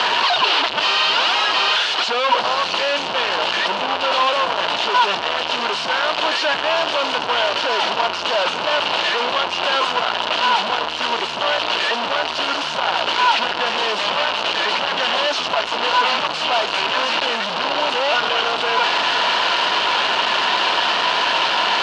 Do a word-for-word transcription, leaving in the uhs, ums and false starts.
Jump up and down and move it all around. Put your hand to the sound, put your hands on the ground. Take one step left and one step right. One to the front and one to the side. Clap your hands once and clap your hands twice. And if it looks like this, then you're doing it a little bit.